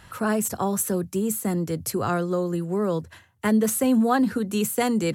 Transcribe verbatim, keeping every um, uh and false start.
Christ also descended to our lowly world, and the same one who descended